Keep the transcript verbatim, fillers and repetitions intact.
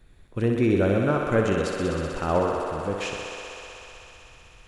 But indeed I am not prejudiced beyond the power of conviction.